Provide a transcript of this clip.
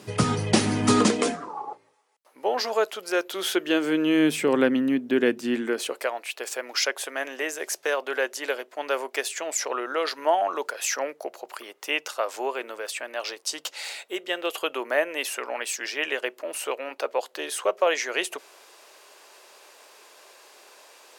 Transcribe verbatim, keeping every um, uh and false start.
Bonjour à toutes et à tous, bienvenue sur la Minute de la D I L sur quarante-huit F M où chaque semaine les experts de la D I L répondent à vos questions sur le logement, location, copropriété, travaux, rénovation énergétique et bien d'autres domaines. Et selon les sujets, les réponses seront apportées soit par les juristes